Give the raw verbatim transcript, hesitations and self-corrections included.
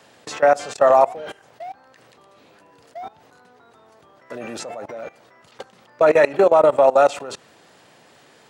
strats to start off with. Then you do stuff like that. But yeah, you do a lot of uh, less risk